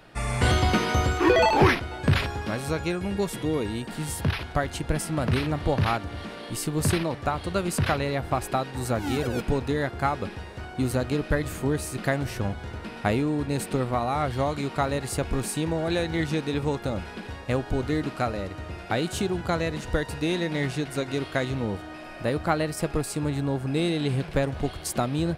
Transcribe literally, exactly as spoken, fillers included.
Mas o zagueiro não gostou e quis partir pra cima dele na porrada. E se você notar, toda vez que o Calera é afastado do zagueiro, o poder acaba e o zagueiro perde forças e cai no chão. Aí o Nestor vai lá, joga e o Calera se aproxima, olha a energia dele voltando. É o poder do Calera. Aí tira um Calera de perto dele, a energia do zagueiro cai de novo. Daí o Calera se aproxima de novo nele, ele recupera um pouco de estamina